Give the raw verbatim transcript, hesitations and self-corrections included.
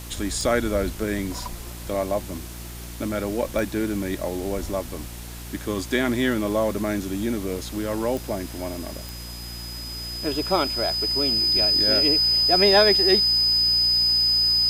Actually say to those beings that I love them. No matter what they do to me, I will always love them. Because down here in the lower domains of the universe, we are role-playing for one another. There's a contract between you guys. Yeah. I mean, that makes it,